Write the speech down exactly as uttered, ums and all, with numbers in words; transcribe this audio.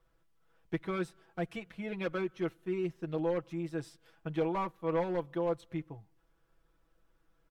because I keep hearing about your faith in the Lord Jesus and your love for all of God's people.